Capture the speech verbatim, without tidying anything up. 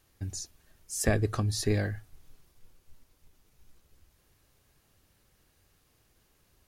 said the commissaire.